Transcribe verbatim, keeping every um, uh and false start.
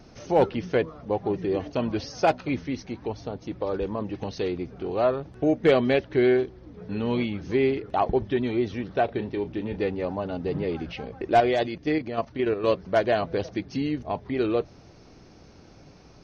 Fort qui fait bon côté en termes de sacrifices qui consentis par les membres du conseil électoral pour permettre que nous arrivions à obtenir le résultat que nous avons obtenu dernièrement dans la dernière élection. La réalité, il y a un pile l'autre bagaille en perspective, un pile l'autre